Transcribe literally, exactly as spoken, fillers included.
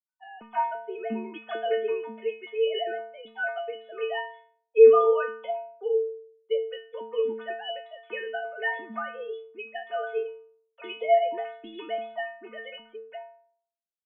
Tästä viimeistä löysin kriittisiä elementeistä arvavissa, mitä evaluoitte. Teette loppujen lopuksi päätöksen, sijoitetaanko näihin vai ei. Mitkä sellaisia kriteereitä näissä viimeissä, mitä te etsitte?